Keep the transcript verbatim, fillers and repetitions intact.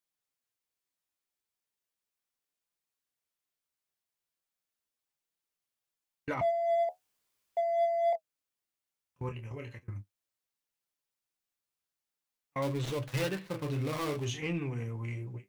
لا هو اللي هو اللي كاتبها. اه بالظبط، هي لسه فاضل لها جزئين و... و... و...